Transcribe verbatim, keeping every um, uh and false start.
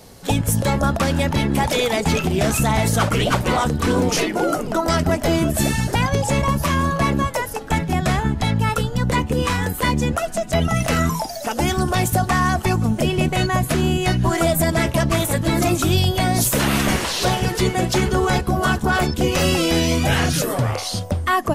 Kids, toma banho, é brincadeira de criança, é só brinco, com água Kids. Mel e girassol, erva doce e papelão, carinho pra criança de noite e de manhã. Cabelo mais saudável, com brilho bem macio, pureza na cabeça dos anjinhos. Banho divertido é com água Kids. Água